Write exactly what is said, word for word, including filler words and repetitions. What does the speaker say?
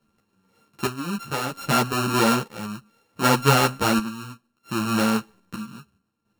Kini Sasabalya and Rajabali Hulabi.